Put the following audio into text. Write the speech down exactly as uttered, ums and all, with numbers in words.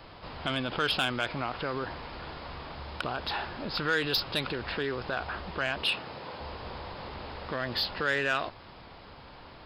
I mean, the first time back in October. But it's a very distinctive tree with that branch growing straight out